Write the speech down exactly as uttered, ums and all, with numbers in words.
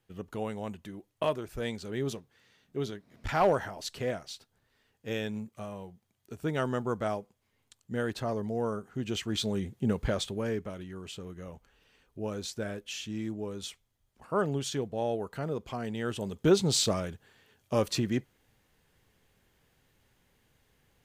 ended up going on to do other things. I mean, it was a, it was a powerhouse cast. And uh, the thing I remember about Mary Tyler Moore, who just recently, you know, passed away about a year or so ago, was that she was, her and Lucille Ball were kind of the pioneers on the business side of T V.